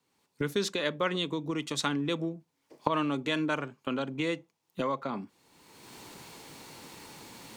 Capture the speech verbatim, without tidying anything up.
Rufisque e Bargny ko guri cosaan lebu hono no Gendar to Ndar Géej e Wakam.